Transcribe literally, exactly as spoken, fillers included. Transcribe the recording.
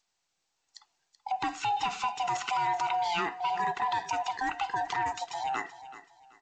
I pazienti affetti da sclerodermia vengono prodotti anticorpi contro la titina.